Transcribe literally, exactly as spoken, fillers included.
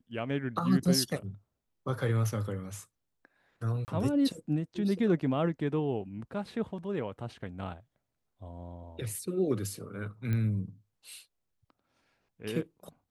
やめる理ああ、由というか、確かに。わかります、わかります。なんかたまにめっちゃ熱中できる時もあるけど、昔ほどでは確かにない。あいや、あ。そうですよね。うん。え、結構。